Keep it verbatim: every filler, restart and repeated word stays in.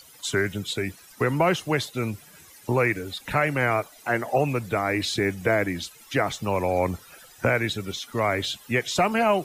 insurgency, where most Western leaders came out and on the day said that is just not on, that is a disgrace. Yet somehow